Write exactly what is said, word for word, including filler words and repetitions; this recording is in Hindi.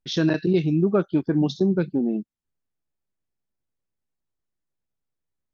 क्रिश्चियन है तो ये हिंदू का क्यों, फिर मुस्लिम का क्यों नहीं?